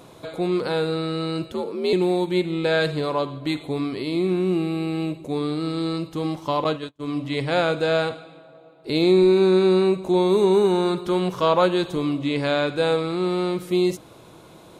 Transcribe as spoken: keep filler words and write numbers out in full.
لكم أن تؤمنوا بالله ربكم إن كنتم خرجتم جهادا إن كنتم خرجتم جهادا في